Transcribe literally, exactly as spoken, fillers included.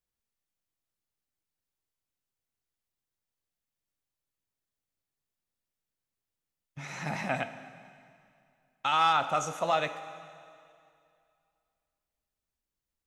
Ah, estás a falar. É que-